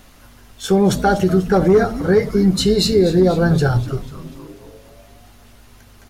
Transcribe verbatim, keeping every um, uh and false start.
Sono stati tuttavia re-incisi e riarrangiati.